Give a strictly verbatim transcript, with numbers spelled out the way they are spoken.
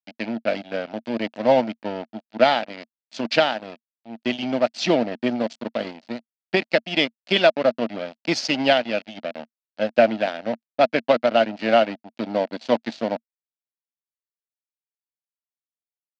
ritenuta il motore economico, culturale, sociale dell'innovazione del nostro paese, per capire che laboratorio è, che segnali arrivano eh, da Milano, ma per poi parlare in generale di tutto il nord. So che sono